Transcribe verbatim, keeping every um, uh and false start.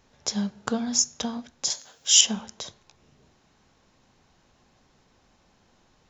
The girl stopped short.